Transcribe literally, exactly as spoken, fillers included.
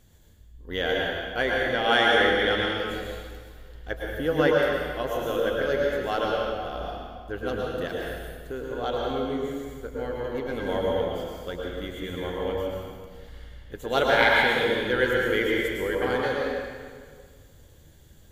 Yeah, I no, I agree. I mean, I feel like also though I feel like it's a lot of uh, there's no depth to a lot of the movies that Marvel, even the Marvel ones, like the D C and the Marvel ones. It's a lot of action and there is a basic story behind it.